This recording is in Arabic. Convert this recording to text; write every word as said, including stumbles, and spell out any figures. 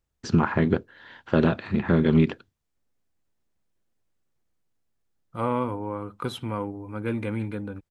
تسمع حاجة. فلا يعني حاجة جميلة. اه، هو قسم او مجال جميل جدا.